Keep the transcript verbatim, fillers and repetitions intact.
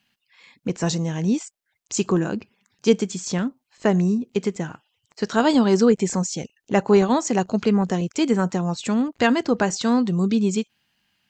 médecins généralistes, psychologues, diététiciens, familles, et cetera. Ce travail en réseau est essentiel. La cohérence et la complémentarité des interventions permettent aux patients de mobiliser